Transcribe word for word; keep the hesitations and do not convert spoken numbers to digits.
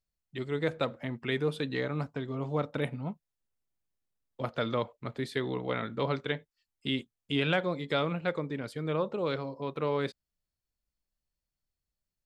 Yo creo que hasta en Play dos se llegaron hasta el God of War tres, ¿no? O hasta el dos, no estoy seguro. Bueno, el dos o el tres. Y, y, es la, con- y cada uno es la continuación del otro, o es o- otro es...